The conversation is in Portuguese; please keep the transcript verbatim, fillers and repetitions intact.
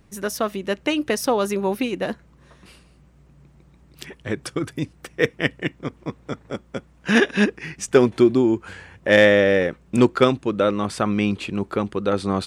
da sua vida tem pessoas envolvidas? É tudo interno. Estão tudo é, no campo da nossa mente, no campo das no-